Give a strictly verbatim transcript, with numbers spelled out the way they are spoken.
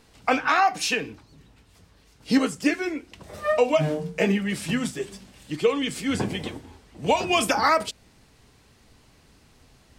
an option. He was given a what, and he refused it. You can only refuse if you give. What was the option?